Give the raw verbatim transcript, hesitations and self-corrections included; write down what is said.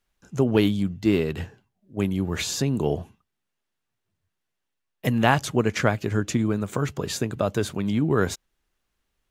the way you did when you were single. And that's what attracted her to you in the first place. Think about this. When you were a